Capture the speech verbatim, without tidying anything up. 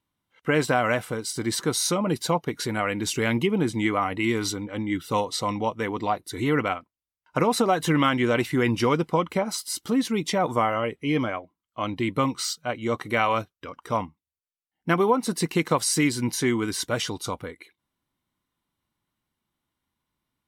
praised our efforts to discuss so many topics in our industry and given us new ideas and, and new thoughts on what they would like to hear about. I'd also like to remind you that if you enjoy the podcasts, please reach out via our email on debunks at yokogawa dot com. Now, we wanted to kick off Season two with a special topic.